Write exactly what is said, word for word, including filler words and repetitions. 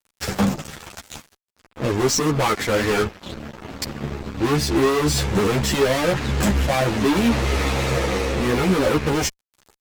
And this little box right here. This is the N T R five B, and I'm going to open this